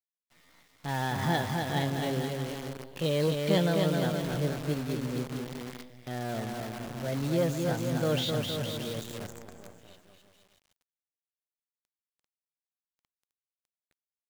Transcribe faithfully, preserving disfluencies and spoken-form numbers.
തങ്ങൾ കേൾക്കണമെന്ന് അഭ്യർത്ഥിക്കുന്നു. വലിയ സന്തോഷം.